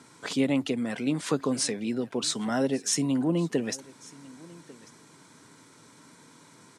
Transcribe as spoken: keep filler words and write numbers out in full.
Sugieren que Merlín fue concebido por su madre sin ninguna intervención.